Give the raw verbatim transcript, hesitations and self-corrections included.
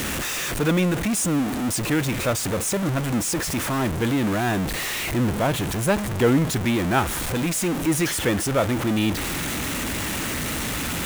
But I mean, the peace and security cluster got seven hundred sixty-five billion rand in the budget. Is that going to be enough? Policing is expensive. I think we need